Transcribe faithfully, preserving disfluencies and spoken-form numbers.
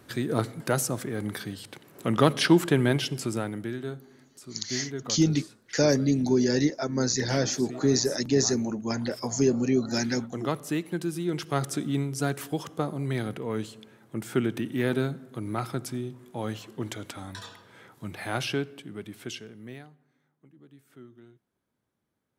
das auf Erden kriecht. Und Gott schuf den Menschen zu seinem Bilde, zum Bilde Gottes. Kandi ngo yari amaze hafi ukwezi ageze mu Rwanda avuye muri Uganda. Und Gott segnete sie und sprach zu ihnen: Seid fruchtbar und mehret euch und füllet die Erde und machet sie euch untertan und herrschet über die Fische im Meer und über die Vögel.